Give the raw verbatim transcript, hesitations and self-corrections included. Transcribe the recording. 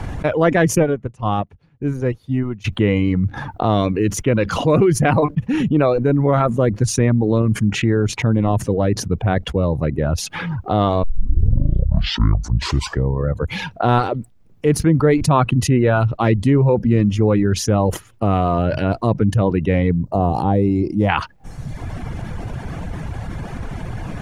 Like I said at the top, this is a huge game. Um, it's going to close out, you know, and then we'll have like the Sam Malone from Cheers turning off the lights of the Pac twelve, I guess. Um, San Francisco or wherever. Uh, it's been great talking to you. I do hope you enjoy yourself uh, uh, up until the game. Uh, I, yeah.